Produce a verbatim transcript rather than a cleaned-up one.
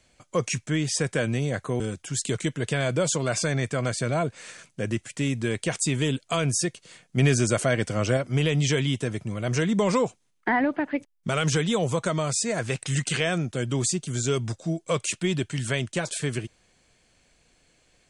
occupé cette année à cause de tout ce qui occupe le Canada sur la scène internationale. La députée de Cartierville, Ahuntsic, ministre des Affaires étrangères, Mélanie Joly est avec nous. Madame Joly, bonjour. Allô, Patrick. Madame Joly, on va commencer avec l'Ukraine. C'est un dossier qui vous a beaucoup occupé depuis le vingt-quatre février.